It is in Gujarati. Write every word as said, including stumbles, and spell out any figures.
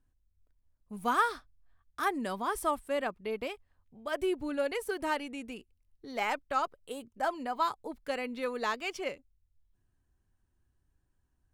વાહ! આ નવા સોફ્ટવેર અપડેટે બધી ભૂલોને સુધારી દીધી. લેપટોપ એકદમ નવા ઉપકરણ જેવું લાગે છે!